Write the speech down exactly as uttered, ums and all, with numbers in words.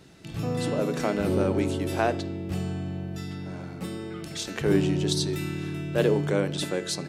So whatever kind of uh, week you've had, uh, I just encourage you just to let it all go and just focus on